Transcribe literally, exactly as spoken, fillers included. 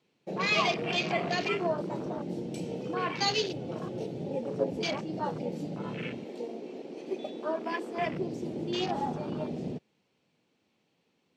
करता भी बहुत अच्छा, मारता भी ये तो सबसे अच्छी बात है। और बस फिर सीधी होना चाहिए।